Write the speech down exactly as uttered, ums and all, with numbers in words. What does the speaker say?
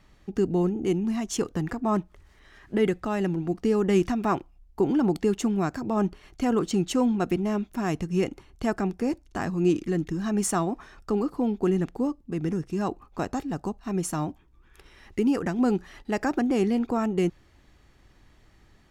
từ bốn đến mười hai triệu tấn carbon. Đây được coi là một mục tiêu đầy tham vọng, cũng là mục tiêu trung hòa carbon theo lộ trình chung mà Việt Nam phải thực hiện theo cam kết tại hội nghị lần thứ hai mươi sáu Công ước Khung của Liên Hợp Quốc về biến đổi khí hậu, gọi tắt là C O P hai mươi sáu. Tín hiệu đáng mừng là các vấn đề liên quan đến